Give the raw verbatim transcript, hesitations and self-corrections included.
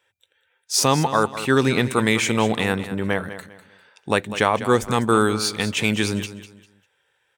Some are purely informational and numeric, like job growth numbers and changes in